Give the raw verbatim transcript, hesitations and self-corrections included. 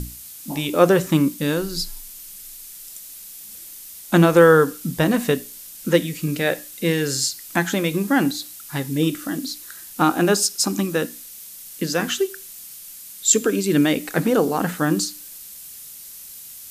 The other thing is, another benefit that you can get is actually making friends. I've made friends. Uh, and that's something that is actually super easy to make. I've made a lot of friends